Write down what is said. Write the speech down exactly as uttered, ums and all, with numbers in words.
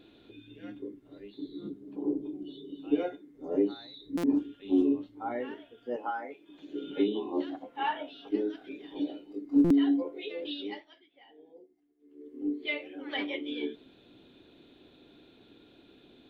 Hi. Say hi. Hi.